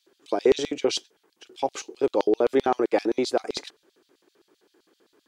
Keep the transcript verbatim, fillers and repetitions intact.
players who just, just pops up with a goal every now and again, and he's that he's